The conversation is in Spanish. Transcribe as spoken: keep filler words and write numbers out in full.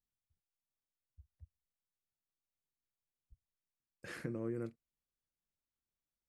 No, yo no.